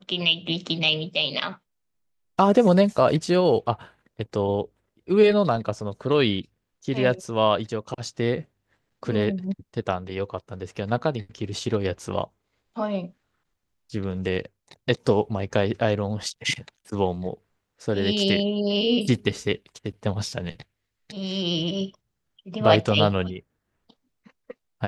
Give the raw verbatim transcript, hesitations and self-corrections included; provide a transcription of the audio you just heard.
けないといけないみたいな。あ、でもなんか一応、あ、えっと、上のなんかその黒い着るやはい。つは一応貸してくれうん。てたんでよかったんですけど、中に着る白いやつははい。自分で、えっと、毎回アイロンして、ズボンもそれで着て、ピええッてして着てってましたね。ええでは、バイトじゃあ、なのに。